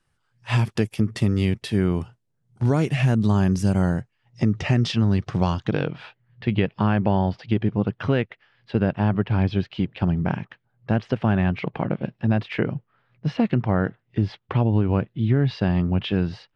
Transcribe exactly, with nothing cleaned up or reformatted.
have to continue to write headlines that are intentionally provocative to get eyeballs, to get people to click so that advertisers keep coming back. That's the financial part of it. And that's true. The second part is probably what you're saying, which is